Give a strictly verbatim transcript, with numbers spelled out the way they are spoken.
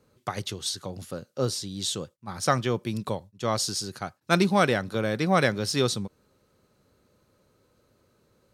一百九十公分，二十一岁，马上就 bingo， 你就要试试看。那另外两个呢？另外两个是有什么？